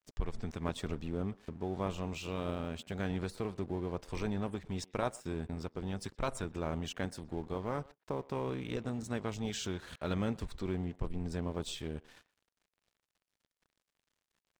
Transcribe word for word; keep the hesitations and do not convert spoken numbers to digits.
sporo w tym temacie robiłem, bo uważam, że ściąganie inwestorów do Głogowa, tworzenie nowych miejsc pracy, zapewniających pracę dla mieszkańców Głogowa, to, to jeden z najważniejszych elementów, którymi powinny zajmować się